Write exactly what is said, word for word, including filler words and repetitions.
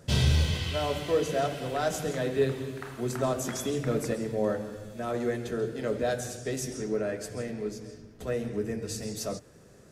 Now, of course, after the last thing I did was not sixteenth notes anymore. Now you enter, you know, that's basically what I explained was playing within the same sub.